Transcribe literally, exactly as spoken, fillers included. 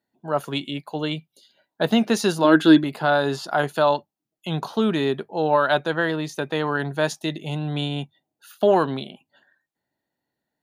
roughly equally. I think this is largely because I felt included, or at the very least that they were invested in me for me.